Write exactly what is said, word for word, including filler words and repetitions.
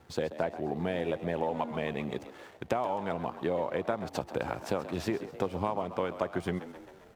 se, että tämä ei kuulu meille, meillä on omat meiningit. Ja tämä on ongelma, joo, ei tämmöistä saa tehdä. Se on, tuossa havaintoi tai kysymys